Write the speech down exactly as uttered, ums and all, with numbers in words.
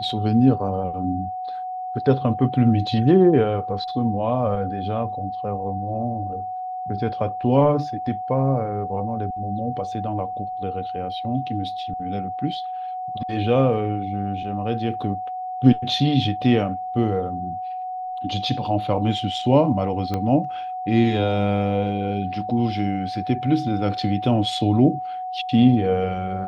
Souvenir euh, peut-être un peu plus mitigé euh, parce que moi, euh, déjà, contrairement euh, peut-être à toi, c'était pas euh, vraiment les moments passés dans la cour de récréation qui me stimulaient le plus. Déjà, euh, je- j'aimerais dire que petit, j'étais un peu euh, du type renfermé ce soir, malheureusement. Et euh, du coup, je, c'était plus les activités en solo qui, euh,